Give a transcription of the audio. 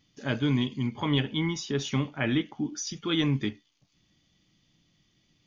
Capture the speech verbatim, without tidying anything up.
a donné une première initiation à l'éco-citoyenneté.